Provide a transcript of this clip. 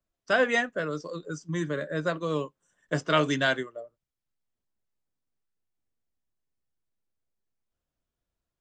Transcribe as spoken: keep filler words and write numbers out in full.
Sabe bien, pero es, es muy diferente, es algo extraordinario, la verdad.